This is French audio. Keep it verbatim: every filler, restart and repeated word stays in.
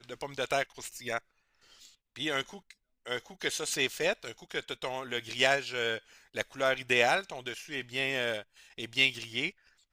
de pommes de terre croustillant. Puis un coup, un coup que ça c'est fait, un coup que tu as ton, le grillage, euh, la couleur idéale, ton dessus est bien, euh, est bien grillé,